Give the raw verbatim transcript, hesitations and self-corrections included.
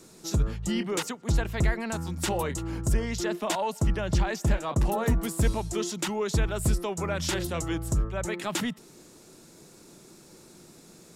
Hiebe, es juckt mich seit Vergangenheit so ein Zeug. Seh ich etwa aus wie dein scheiß Therapeut? Du bist Hip-Hop durch und durch, ja das ist doch wohl ein schlechter Witz. Bleib bei Graffiti.